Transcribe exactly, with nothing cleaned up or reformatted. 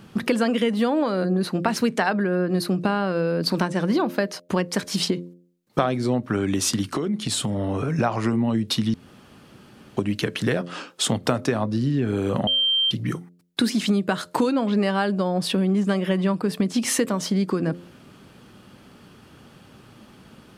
Quels ingrédients euh, ne sont pas souhaitables, ne sont, pas, euh, sont interdits en fait pour être certifiés ? Par exemple, les silicones qui sont largement utilisés en produits capillaires sont interdits euh, en cosmétique bio. Tout ce qui finit par cône en général dans, sur une liste d'ingrédients cosmétiques, c'est un silicone.